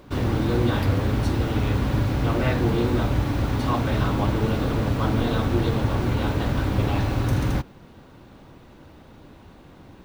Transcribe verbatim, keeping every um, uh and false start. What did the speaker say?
เรื่องใหญ่เลยชื่อเรื่องแล้วแม่กูยิ่งแบบชอบไปหาหมอดูแล้วก็กำหนดวันไว้แล้วกูเลยบอกว่า